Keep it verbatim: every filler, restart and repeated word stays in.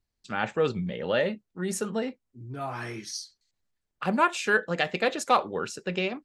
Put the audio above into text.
Smash Bros. Melee recently. Nice. I'm not sure. Like, I think I just got worse at the game.